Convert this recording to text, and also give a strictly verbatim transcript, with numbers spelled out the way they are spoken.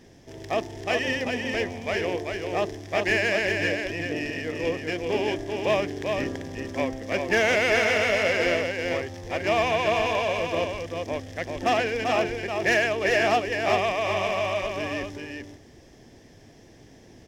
Оставим мы в бою нас победе и миру ведут вожди, о гвоздея мой снаряд, о как сталь наши белые отряды.